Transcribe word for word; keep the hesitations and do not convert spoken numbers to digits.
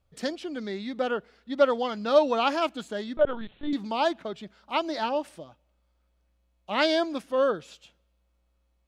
attention to me. You better, you better want to know what I have to say. You better receive my coaching. I'm the Alpha. I am the first.